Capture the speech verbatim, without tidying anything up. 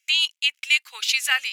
ती इतली खोशी जाली.